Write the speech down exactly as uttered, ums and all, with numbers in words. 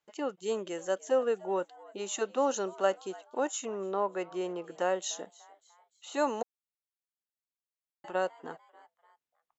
Платил деньги за целый год и еще должен платить очень много денег дальше. Все можно обратно.